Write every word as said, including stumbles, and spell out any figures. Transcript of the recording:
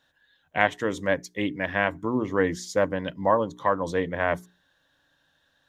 Astros, Mets, eight and a half. Brewers, Rays, seven. Marlins, Cardinals, eight and a half.